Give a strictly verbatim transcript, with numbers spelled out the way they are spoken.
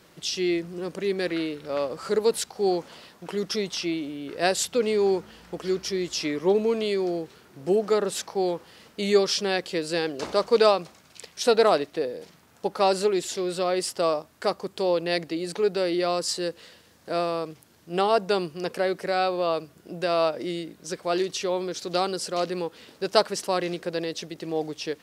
Na primjer i Hrvatsku, uključujući i Estoniju, uključujući Rumuniju, Bugarsku i još neke zemlje. Tako da, šta da radite? Pokazali su zaista kako to negde izgleda i ja se nadam na kraju krajeva da i zahvaljujući ovome što danas radimo, da takve stvari nikada neće biti moguće